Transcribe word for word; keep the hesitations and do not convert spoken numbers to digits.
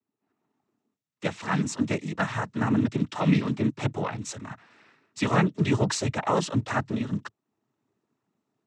Der Franz und der Eberhard nahmen mit dem Tommy und dem Peppo ein Zimmer. Sie räumten die Rucksäcke aus und taten ihren